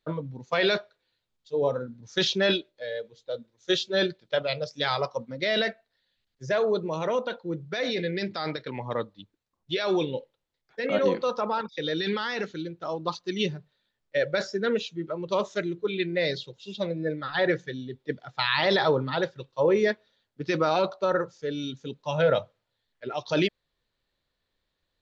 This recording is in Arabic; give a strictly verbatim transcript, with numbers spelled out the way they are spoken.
تهتم ببروفايلك، صور بروفيشنال، بوستات بروفيشنال، تتابع ناس ليها علاقه بمجالك، تزود مهاراتك وتبين ان انت عندك المهارات دي. دي اول نقطه. تاني أيوة. نقطه طبعا خلال المعارف اللي انت اوضحت ليها، بس ده مش بيبقى متوفر لكل الناس، وخصوصا ان المعارف اللي بتبقى فعاله او المعارف القويه بتبقى اكتر في في القاهره. الاقاليم